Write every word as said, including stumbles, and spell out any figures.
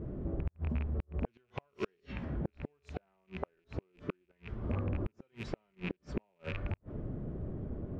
As your heart rate is forced down by your slowed breathing, the setting sun gets smaller.